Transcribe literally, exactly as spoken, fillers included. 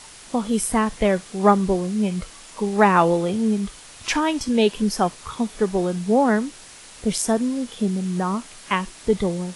while he sat there grumbling and growling and trying to make himself comfortable and warm, there suddenly came a knock at the door.